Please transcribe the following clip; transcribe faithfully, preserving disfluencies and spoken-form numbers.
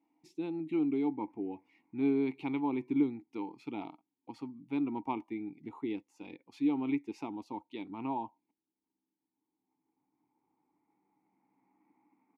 en grund att jobba på. Nu kan det vara lite lugnt och sådär. Och så vänder man på allting, det sket sig. Och så gör man lite samma sak igen. Man har